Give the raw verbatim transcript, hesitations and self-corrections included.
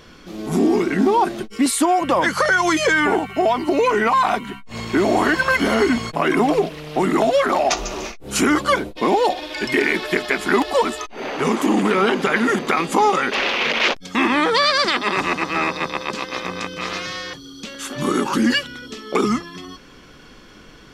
Vålnad? Vi såg dem! Sjödjur och en vålnad! Ja, häng med dig! Hallå? Och jag då? Tjugo? Ja, direkt efter frukost. Jag tror jag väntar utanför. Spökigt?